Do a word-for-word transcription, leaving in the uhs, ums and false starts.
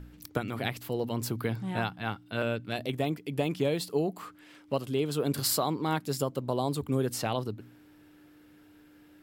Ik ben het nog echt volop aan het zoeken. Ja. Ja, ja. Uh, ik, denk, ik denk juist ook, wat het leven zo interessant maakt, is dat de balans ook nooit hetzelfde